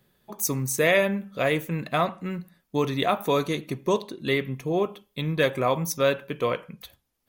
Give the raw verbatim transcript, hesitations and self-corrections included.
Zum Säen, Reifen, Ernten wurde die Abfolge Geburt, Leben, Tod in der Glaubenswelt bedeutend.